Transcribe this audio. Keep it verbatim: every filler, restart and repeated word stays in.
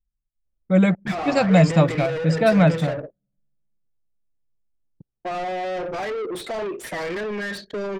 मतलब किसके हाँ साथ मैच था, इंडियन टीम उसका में किसके साथ अच्छा मैच था? अच्छा है। आ, भाई उसका फाइनल मैच तो